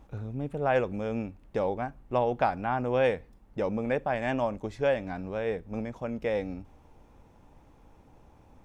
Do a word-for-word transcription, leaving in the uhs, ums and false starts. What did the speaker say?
เออไม่เป็นไรหรอกมึงเดี๋ยวนะรอโอกาสหน้าด้วยเดี๋ยวมึงได้ไปแน่นอนกูเชื่ออย่างนั้นเว้ยมึงเป็นคนเก่ง